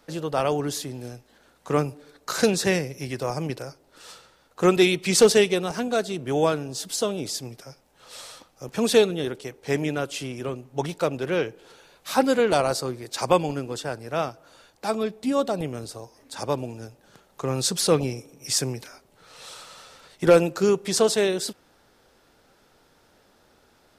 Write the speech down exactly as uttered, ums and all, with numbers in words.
까지도 날아오를 수 있는 그런 큰 새이기도 합니다. 그런데 이 비서새에게는 한 가지 묘한 습성이 있습니다. 평소에는요, 이렇게 뱀이나 쥐 이런 먹잇감들을 하늘을 날아서 잡아먹는 것이 아니라 땅을 뛰어다니면서 잡아먹는 그런 습성이 있습니다. 이런 그 비서새 습